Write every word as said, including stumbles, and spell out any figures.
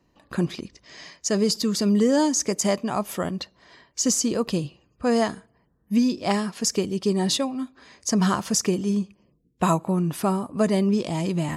konflikt. Så hvis du som leder skal tage den upfront, så sig, okay, prøv her, vi er forskellige generationer, som har forskellige baggrunde for, hvordan vi er i verden.